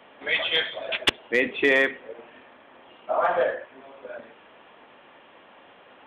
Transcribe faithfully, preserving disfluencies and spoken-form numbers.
Made shape. Made shape.